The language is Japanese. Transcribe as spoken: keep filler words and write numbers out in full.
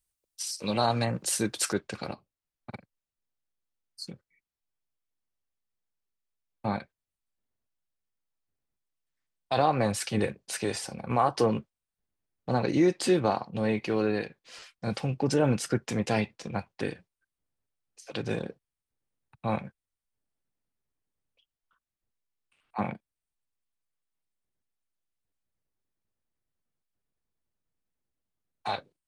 そのラーメンスープ作ってから。はいそうはい。あ、ラーメン好きで、好きでしたね。まあ、あと、まあなんか YouTuber の影響で、なんか豚骨ラーメン作ってみたいってなって、それで、はい、はい、はい。